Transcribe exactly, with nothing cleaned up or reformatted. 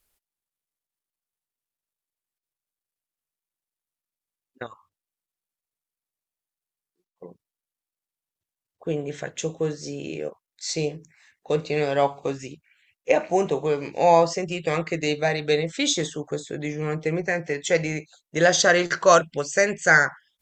No. Quindi faccio così io, sì, continuerò così. E appunto que- ho sentito anche dei vari benefici su questo digiuno intermittente, cioè di, di lasciare il corpo senza